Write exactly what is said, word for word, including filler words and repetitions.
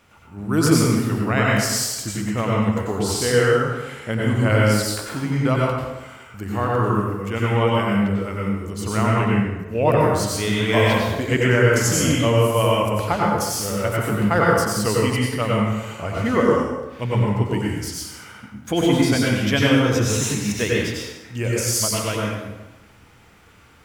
risen through the ranks to become a Corsair, and who has cleaned up the harbor of Genoa and uh, the surrounding waters, the Adriatic, the Adriatic Sea, of uh, pirates, uh, African pirates. So he's become a hero among the Portuguese. fourteenth century Genoa is a city-state. Yes. Much like